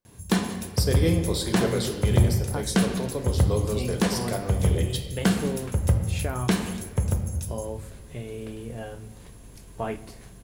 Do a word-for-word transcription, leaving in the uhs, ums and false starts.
Sería imposible resumir en este texto todos los logros del Lescano en el Elche. Metal shaft of a um, white